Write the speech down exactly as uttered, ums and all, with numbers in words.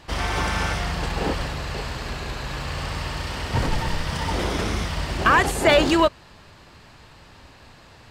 I'd say you